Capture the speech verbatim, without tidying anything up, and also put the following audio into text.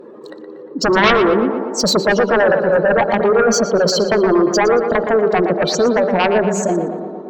Generalment, se suposa que la depuradora arriba a la saturació quan la mitjana tracta el vuitanta per cent del cabal de disseny.